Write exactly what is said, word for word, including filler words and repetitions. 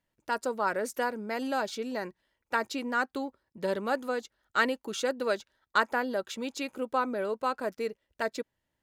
ताचो वारसदार मेल्लो आशिल्ल्यान ताची नातू धर्मध्वज आनी कुशध्वज आतां लक्ष्मीची कृपा मेळोवपा खातीर ताची